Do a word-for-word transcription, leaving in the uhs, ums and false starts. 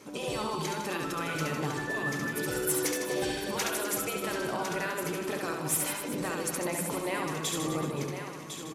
E ovvio trattore jedna. Morala vas pitam o gradu bi jutra kako ste. Da li ste nekako neobično umorni?